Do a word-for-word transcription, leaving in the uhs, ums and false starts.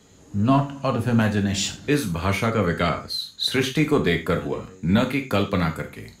not out of imagination. इस भाषा का विकास सृष्टि को देखकर हुआ, न कि कल्पना करके।